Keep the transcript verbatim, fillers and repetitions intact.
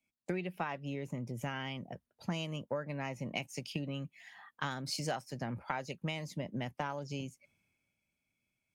three to five years in design, planning, organizing, executing. Um, she's also done project management methodologies.